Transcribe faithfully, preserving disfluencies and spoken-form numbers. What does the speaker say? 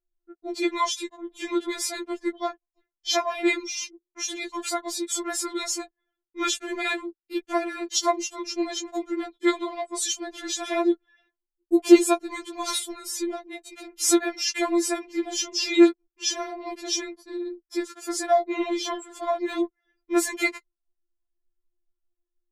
Um diagnóstico de uma doença em particular. Já lá iremos. Gostaria de conversar consigo sobre essa doença. Mas primeiro, e para estarmos todos no mesmo comprimento que eu dou a vocês na entrevista rádio, o que é exatamente uma ressonância magnética? Sabemos que é um exame de imagiologia. Já muita gente teve que fazer algum e já ouviu falar nele. Mas em que é que